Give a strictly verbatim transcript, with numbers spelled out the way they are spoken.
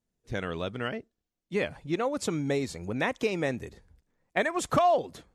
ten or eleven, right? Yeah. You know what's amazing? When that game ended, and it was cold.